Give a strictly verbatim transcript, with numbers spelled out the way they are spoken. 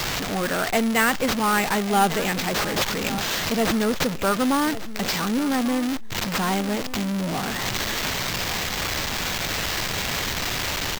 order, and that is why I love the anti-frizz cream. It has notes of bergamot, Italian lemon, violet, and more.